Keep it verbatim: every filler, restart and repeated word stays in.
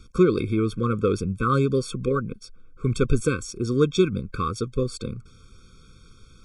Clearly, he was one of those invaluable subordinates whom to possess is a legitimate cause of boasting.